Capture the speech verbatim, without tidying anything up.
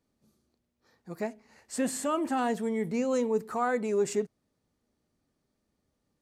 Okay? So sometimes when you're dealing with car dealerships,